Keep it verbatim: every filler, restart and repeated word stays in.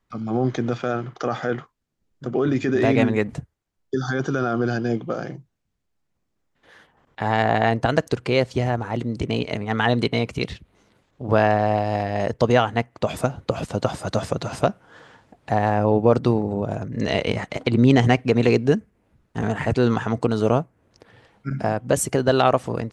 طب ما ممكن ده فعلا اقتراح حلو. طب قول لي كده ده ايه جامد ال- جدا. إيه الحاجات اللي هنعملها هناك بقى يعني؟ آه انت عندك تركيا فيها معالم دينية، يعني معالم دينية كتير، والطبيعة هناك تحفة تحفة تحفة تحفة تحفة. آه وبرضو آه المينا هناك جميلة جدا، يعني من الحاجات اللي ممكن نزورها. مم. آه بس كده ده اللي أعرفه.